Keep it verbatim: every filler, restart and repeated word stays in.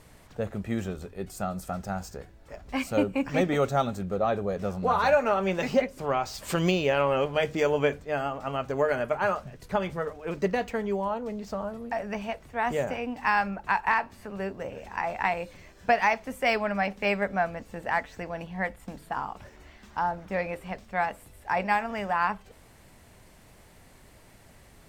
They're computers. It sounds fantastic. Yeah. So maybe you're talented, but either way, it doesn't well, matter. Well, I don't know. I mean, the hip thrust, for me, I don't know, it might be a little bit, you know, I'm going to have to work on that. But I don't, it's coming from, did that turn you on when you saw it? Uh, the hip thrusting? Yeah. Um, uh, absolutely. I, I, but I have to say, one of my favorite moments is actually when he hurts himself um, doing his hip thrusts. I not only laughed,